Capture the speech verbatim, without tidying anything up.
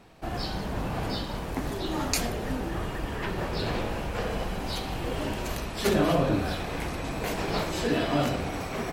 吃两万块钱，吃两万。